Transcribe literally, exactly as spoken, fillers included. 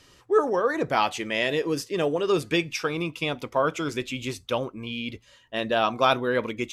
We were worried about you, man. It was, you know, one of those big training camp departures that you just don't need. And uh, I'm glad we were able to get